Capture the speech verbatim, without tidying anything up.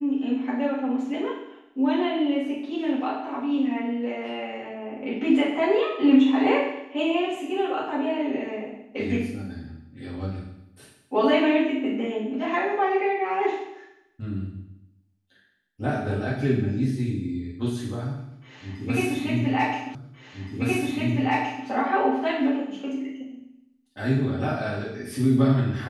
م محجبة فمسلمة، وأنا السكينة اللي باقطّع بيها ال البيتزا التانية اللي مش حلال، هي، هي السكينة اللي باقطّع بيها ال يا البيتزا. سلام! يا ولد! والله ما رضيت تدّيهاني، قُلت لها: "حرام عليكِ يا جدعان." إمم. لأ، ده الأكل الماليزي بُصّي بقى، أنتِ دي كانت بس مشكلتي في تجيبي الأكل، أنتِ دي كانت بس مشكلتي في تجيبي الأكل بصراحة، وفي تايلاند بقى كانت مشكلتي في الأكل. أيوه، لأ، سيبِك بقى من ح